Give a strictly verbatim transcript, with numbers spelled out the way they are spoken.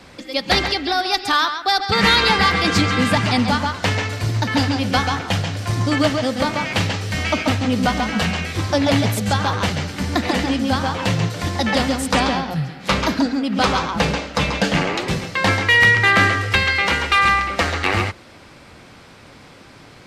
If you think you blow your top, well, put on your rocking shoes and bop, honey bop, bop, bop, honey bop, let's bop, honey bop, don't stop, honey bop.